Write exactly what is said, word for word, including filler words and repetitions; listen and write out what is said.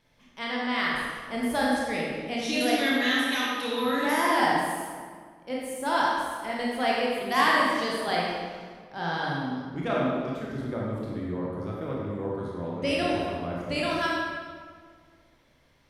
And a mask and sunscreen. And she, she like, wear a mask outdoors? Yes. It sucks. And it's like, it's that is just like, um... We gotta, the truth is we gotta move to New York, because I feel like the New Yorkers are all... They don't, they don't have...